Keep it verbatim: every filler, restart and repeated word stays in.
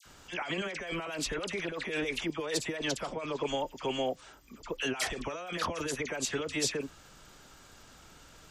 A mí no me cae mal Ancelotti, creo que el equipo este año está jugando como, como la temporada mejor desde que Ancelotti es el